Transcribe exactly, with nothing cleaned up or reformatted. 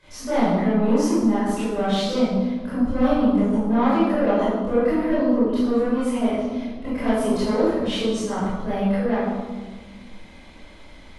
Then her music master rushed in, complaining that the naughty girl had broken her lute over his head because he told her she was not playing correctly.